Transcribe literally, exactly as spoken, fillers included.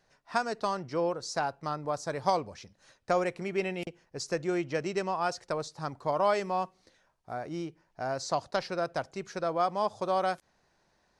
همتان جور، صحتمند و سر حال باشین. طوری که میبینین استودیوی جدید ما است که توسط همکارای ما ای ساخته شده، ترتیب شده و ما خدا را